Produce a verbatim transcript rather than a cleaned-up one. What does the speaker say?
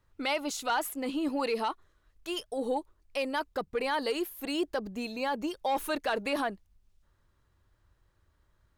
ਮੈਂ ਵਿਸ਼ਵਾਸ ਨਹੀਂ ਹੋ ਰਿਹਾ ਕੀ ਉਹ ਇਨ੍ਹਾਂ ਕੱਪੜਿਆਂ ਲਈ ਫ੍ਰੀ ਤਬਦੀਲੀਆਂ ਦੀ ਔਫ਼ਰ ਕਰਦੇ ਹਨ।